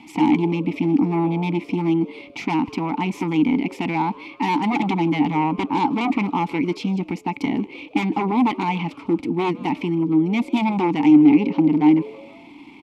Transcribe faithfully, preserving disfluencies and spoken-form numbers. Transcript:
sad, you may be feeling alone, you may be feeling trapped or isolated, et cetera. Uh, I'm not undermining that at all, but uh, what I'm trying to offer is a change of perspective. And a way that I have coped with that feeling of loneliness, even though that I am married, alhamdulillah,